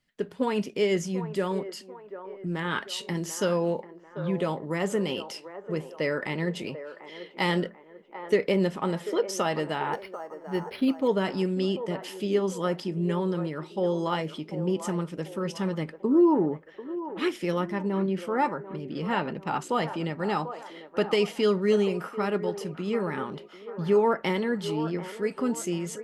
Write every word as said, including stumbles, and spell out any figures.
The point is you don't match, and so you don't resonate with their energy. And there, in the on the flip side of that, the people that you meet that feels like you've known them your whole life, you can meet someone for the first time and think, ooh, I feel like I've known you forever. Maybe you have in a past life, you never know. But they feel really incredible to be around. Your energy, your frequencies